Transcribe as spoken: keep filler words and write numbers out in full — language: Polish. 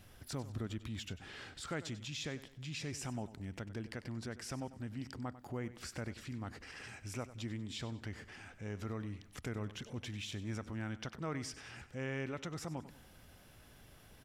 Co w brodzie piszczy? Słuchajcie, dzisiaj, dzisiaj samotnie, tak delikatnie mówiąc, jak samotny wilk McQuaid w starych filmach z lat dziewięćdziesiątych w roli, w tej roli oczywiście niezapomniany Chuck Norris. Dlaczego samotnie?